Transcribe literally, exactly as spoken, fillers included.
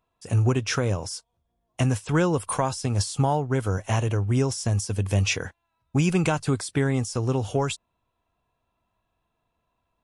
and wooded trails, and the thrill of crossing a small river added a real sense of adventure. We even got to experience a little horse